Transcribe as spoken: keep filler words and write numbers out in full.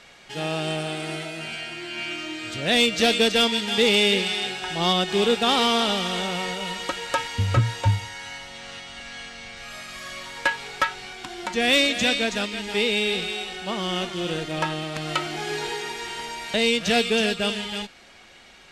जय जगदम्बे माँ दुर्गा। जय जगदम्बे माँ दुर्गा। जय जगदम्बे।